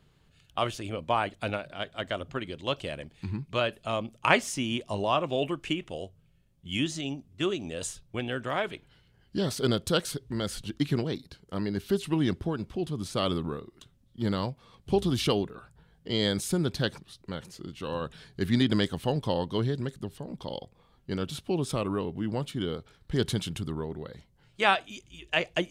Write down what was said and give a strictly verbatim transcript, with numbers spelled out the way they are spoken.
Obviously, he went by, and I, I got a pretty good look at him. Mm-hmm. But um, I see a lot of older people using doing this when they're driving. Yes, and a text message, it can wait. I mean, if it's really important, pull to the side of the road, you know, pull to the shoulder and send the text message. Or if you need to make a phone call, go ahead and make the phone call. You know, just pull to the side of the road. We want you to pay attention to the roadway. Yeah, I, I,